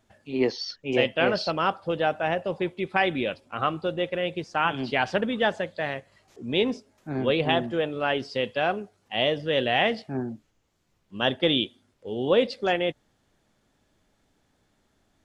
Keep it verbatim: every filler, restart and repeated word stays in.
Yes, Saturn समाप्त हो जाता है तो पचपन इयर्स, हम तो देख रहे हैं कि साठ छियासठ भी जा सकता है। Means we have to analyse Saturn as well as mercury, which planet